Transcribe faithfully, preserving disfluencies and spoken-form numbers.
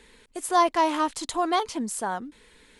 It's like I have to torment him some.